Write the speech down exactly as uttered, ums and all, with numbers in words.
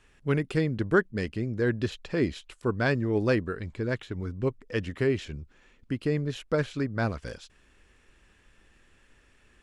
When it came to brickmaking, their distaste for manual labor in connection with book education became especially manifest.